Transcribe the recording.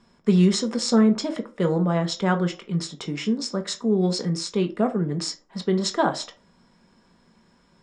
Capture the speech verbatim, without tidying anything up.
The use of the scientific film by established institutions like schools and state governments has been discussed.